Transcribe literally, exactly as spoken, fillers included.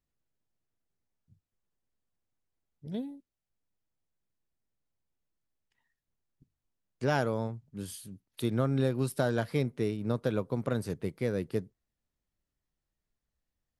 Eh, claro, pues, si no le gusta a la gente y no te lo compran, se te queda. ¿Y qué?